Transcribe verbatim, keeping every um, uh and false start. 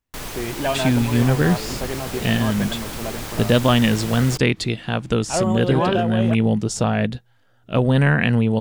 to Universe, and the deadline is Wednesday to have those submitted, and then we will decide a winner, and we will